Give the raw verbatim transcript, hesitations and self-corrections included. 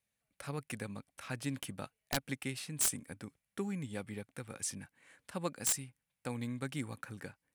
ꯊꯕꯛꯀꯤꯗꯃꯛ ꯊꯥꯖꯤꯟꯈꯤꯕ ꯑꯦꯄ꯭ꯂꯤꯀꯦꯁꯟꯁꯤꯡ ꯑꯗꯨ ꯇꯣꯏꯅ ꯌꯥꯕꯤꯔꯛꯇꯕ ꯑꯁꯤꯅ ꯊꯕꯛ ꯑꯁꯤ ꯇꯧꯅꯤꯡꯕꯒꯤ ꯋꯥꯈꯜꯒ